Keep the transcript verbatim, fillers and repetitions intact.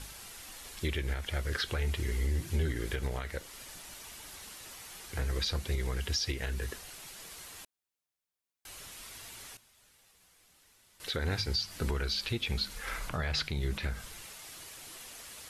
You didn't have to have it explained to you. You knew you didn't like it. And it was something you wanted to see ended. So in essence, the Buddha's teachings are asking you to